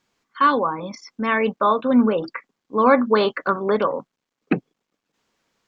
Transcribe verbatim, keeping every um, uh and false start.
Hawise married Baldwin Wake, Lord Wake of Liddell.